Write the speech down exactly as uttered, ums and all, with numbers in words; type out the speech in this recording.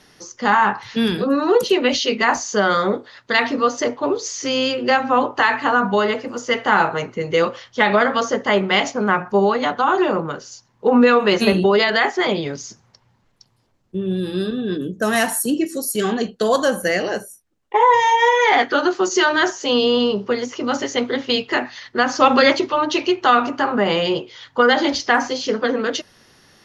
buscar Hum. muita investigação para que você consiga voltar àquela bolha que você estava, entendeu? Que agora você está imersa na bolha doramas. O meu mesmo é Sim. bolha desenhos. Hum, então é assim que funciona e todas elas? É, tudo funciona assim. Por isso que você sempre fica na sua bolha, tipo no TikTok também. Quando a gente está assistindo, por exemplo,